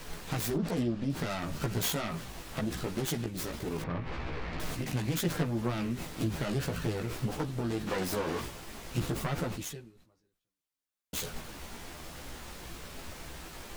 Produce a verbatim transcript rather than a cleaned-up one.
הזהות היהודית החדשה המתחדשת במזרח אירופה מתנגשת כמובן עם תהליך אחר מאוד בולט באזור, היא תופעת האנטישמיות.